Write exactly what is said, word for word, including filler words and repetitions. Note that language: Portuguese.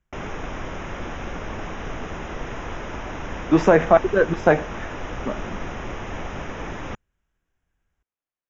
Do sci-fi, do sci